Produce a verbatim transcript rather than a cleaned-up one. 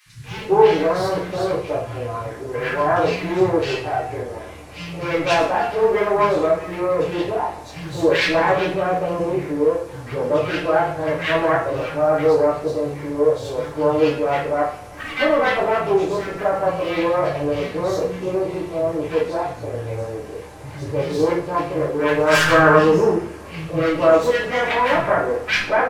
Good round telescope tonight, with a lot of viewers attached to it. And uh, that's what we're going to want to look through the glass. So a sliding glass underneath here, so let the glass kind of come up and the cloud will rest it into it, so slowly drag it up. Kind of like a lamp where you put the stuff up in the air and then absorb as soon as you can, you put glass in it underneath it. Because it is something that will not fall on the roof. And uh, so it's going to fall up on it.